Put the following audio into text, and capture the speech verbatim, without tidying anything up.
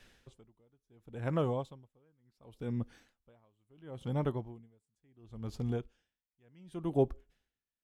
også, hvad du gør det til, for det handler jo også om at foreningsafstemme, og jeg har jo selvfølgelig også venner, der går på universitetet, som er sådan lidt, ja, min studiegruppe,